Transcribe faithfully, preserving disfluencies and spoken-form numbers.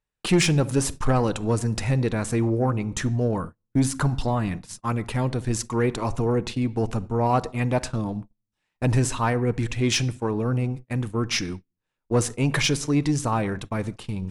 Execution of this prelate was intended as a warning to More, whose compliance, on account of his great authority both abroad and at home, and his high reputation for learning and virtue, was anxiously desired by the king.